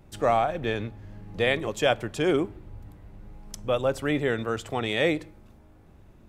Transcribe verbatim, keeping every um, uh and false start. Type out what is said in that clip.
described in Daniel chapter two. But let's read here in verse twenty-eight.